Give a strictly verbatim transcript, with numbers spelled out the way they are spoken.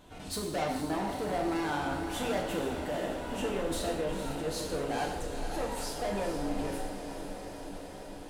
Cudowną, która ma przyjaciółkę, żyją sobie od dwudziestu lat. To wspaniali ludzie.